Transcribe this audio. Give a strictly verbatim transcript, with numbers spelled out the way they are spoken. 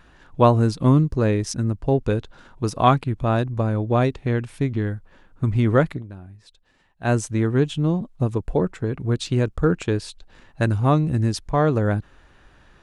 while his own place in the pulpit was occupied by a white-haired figure whom he recognized as the original of a portrait which he had purchased and hung in his parlor.